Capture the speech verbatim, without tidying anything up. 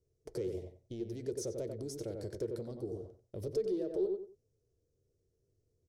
и двигаться так быстро, как только могу. В итоге я пол...